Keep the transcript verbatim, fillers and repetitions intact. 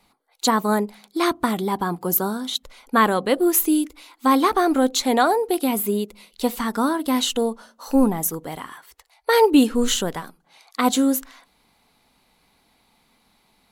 جوان لب بر لبم گذاشت، مرا ببوسید و لبم را چنان بگزید که فگار گشت و خون از او برفت. من بیهوش شدم. عجوز